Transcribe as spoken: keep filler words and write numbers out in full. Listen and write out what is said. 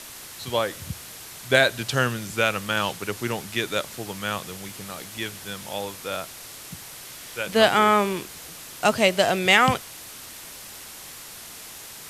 So like that determines that amount, but if we don't get that full amount, then we cannot give them all of that. That the number. um, okay, the amount